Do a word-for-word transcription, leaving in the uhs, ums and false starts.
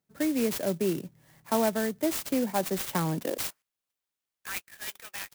previous O B. However, this too has its challenges. I could go back